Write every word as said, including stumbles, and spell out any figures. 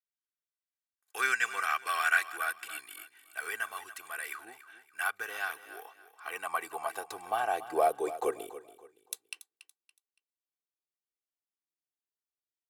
Uyu ni muramba wa rangi wa green na wina mahuti maraihu na mbere yaguo hari na marigo matatu ma rangi wa ngoikoni.